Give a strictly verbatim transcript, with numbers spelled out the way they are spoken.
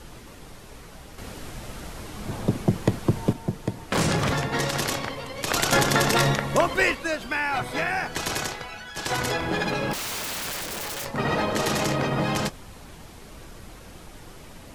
What business, Mouse, yeah?